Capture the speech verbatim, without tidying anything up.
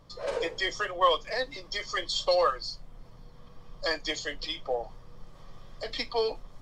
in different worlds and in different stores and different people. And people